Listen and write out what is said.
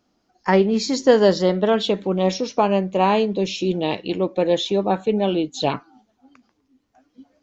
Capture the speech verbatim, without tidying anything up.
A inicis de desembre, els japonesos van entrar a Indoxina i l'operació va finalitzar.